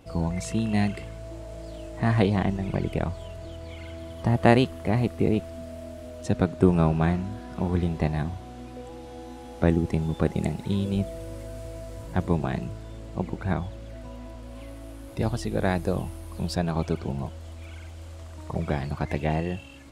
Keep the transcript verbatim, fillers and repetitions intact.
Kung ang sinag, hahayaan ng maligaw. Tatarik kahit tirik, sa pagtungaw man o huling tanaw. Balutin mo pa din ang init, abuman o bughaw. Di ako sigurado kung saan ako tutungo, kung gaano katagal,